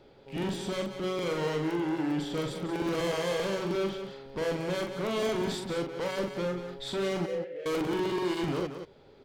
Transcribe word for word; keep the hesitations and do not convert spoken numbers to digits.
Κοίσατε όλοι σας τριάδες, πανακάριστε Πάτερ σε Ελλήνων.